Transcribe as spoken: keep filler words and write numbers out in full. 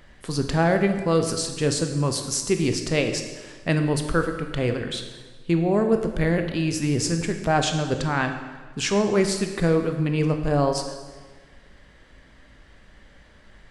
It was attired in clothes that suggested the most fastidious taste and the most perfect of tailors. He wore with apparent ease the eccentric fashion of the time, the short-waisted coat of many lapels,